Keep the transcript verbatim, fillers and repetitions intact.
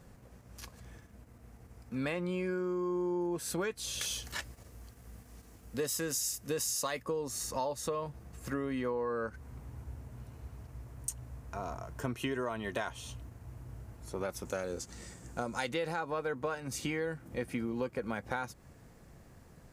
Menu switch. This is this cycles also through your uh, computer on your dash. So that's what that is. Um, I did have other buttons here. If you look at my past